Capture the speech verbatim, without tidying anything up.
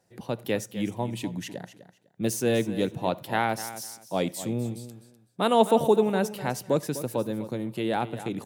پادکست گیرها میشه گوش کرد، مثل گوگل پادکست، آیتونز. من و آفا خودمون از کست باکس استفاده میکنیم که یه اپ خیلی